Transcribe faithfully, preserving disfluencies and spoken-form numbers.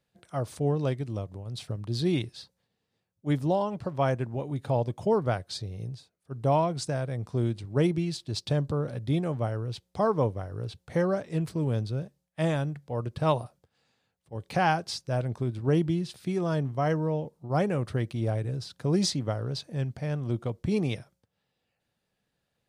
our four-legged loved ones from disease. We've long provided what we call the core vaccines for dogs that includes rabies, distemper, adenovirus, parvovirus, parainfluenza, and Bordetella. For cats, that includes rabies, feline viral rhinotracheitis, calicivirus, and panleukopenia.